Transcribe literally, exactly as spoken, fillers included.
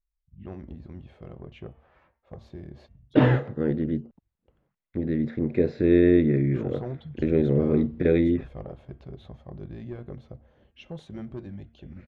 Ils ont, ils ont mis feu à la voiture. Enfin, c'est c'est- Ouais, il y a des vit- il y a des vitrines cassées, il y a je eu. trouve euh, ça honteux Les qu'ils gens, ils puissent ont envahi pas, le qu'ils puissent pas périph'. faire la fête euh, sans faire de dégâts comme ça. Je pense que c'est même pas des mecs qui aiment